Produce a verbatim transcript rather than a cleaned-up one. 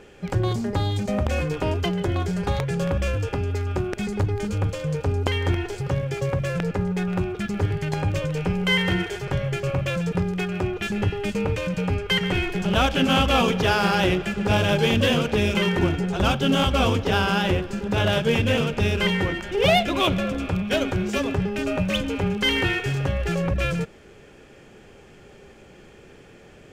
Alot no go chai, karabinde otero kun. Alot no go chai, karabinde otero kun. Tukun, hello, sama.